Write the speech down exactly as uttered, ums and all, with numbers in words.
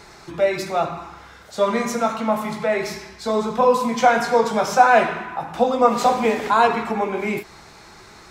based well. So I need to knock him off his base. So as opposed to me trying to go to my side, I pull him on top of me and I become underneath.